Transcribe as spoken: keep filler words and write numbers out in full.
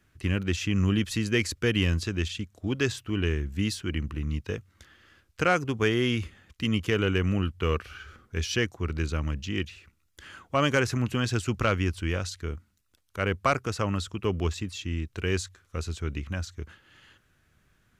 tineri, deși nu lipsiți de experiențe, deși cu destule visuri împlinite, trag după ei tinichelele multor eșecuri, dezamăgiri, oameni care se mulțumesc să supraviețuiască, care parcă s-au născut obosiți și trăiesc ca să se odihnească.